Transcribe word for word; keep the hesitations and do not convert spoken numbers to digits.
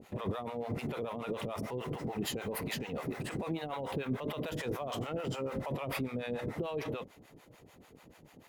programu integrowanego transportu publicznego w Kiszyniowie. Przypominam o tym, bo to też jest ważne, że potrafimy dojść do